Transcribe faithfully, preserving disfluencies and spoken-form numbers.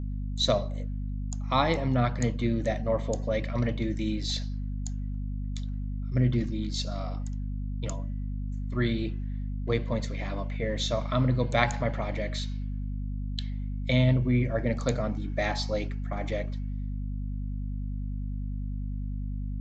So I am not going to do that Norfolk Lake. I'm going to do these. I'm going to do these. Uh, you know, three waypoints we have up here. So I'm going to go back to my projects, and we are going to click on the Bass Lake project.